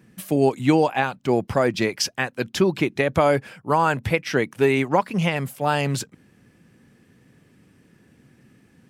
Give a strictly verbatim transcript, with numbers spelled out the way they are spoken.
for your outdoor projects at the Toolkit Depot. Ryan Petrik, the Rockingham Flames